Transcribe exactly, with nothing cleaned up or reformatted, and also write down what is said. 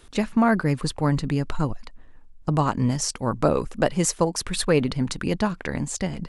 Jeff Margrave was born to be a poet, a botanist, or both, but his folks persuaded him to be a doctor instead.